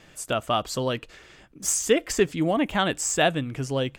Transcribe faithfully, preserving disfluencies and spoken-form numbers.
stuff up. So like six, if you want to count it seven, because like